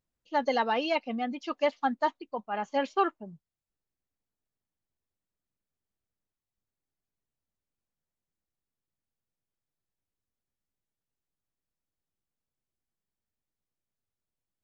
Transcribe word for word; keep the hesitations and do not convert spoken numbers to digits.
islas de la bahía que me han dicho que es fantástico para hacer surfing.